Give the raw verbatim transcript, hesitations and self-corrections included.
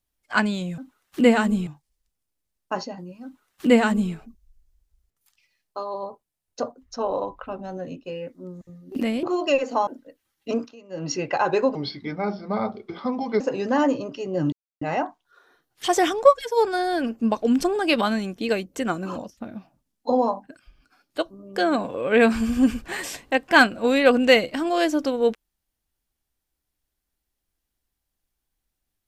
아니에요. 네, 음. 아니에요. 맛이 아니에요? 네, 음. 아니에요. 어, 저, 저, 그러면은 이게, 음, 네. 한국에서 인기 있는 음식일까? 아, 외국 음식이긴 하지만 한국에서 유난히 인기 있는 음식인가요? 사실 한국에서는 막 엄청나게 많은 인기가 있진 않은 것 같아요. 어머, 조금 음, 어려운. 약간 오히려 근데 한국에서도 뭐